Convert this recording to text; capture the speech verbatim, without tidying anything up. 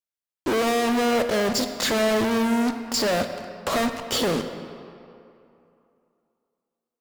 Lower and trying the pumpkin.